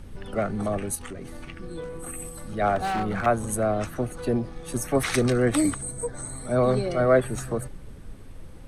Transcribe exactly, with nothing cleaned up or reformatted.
grandmother's place. Yes. Yeah, she um, has uh, fourth gen. She's fourth generation. my, yes. my wife is fourth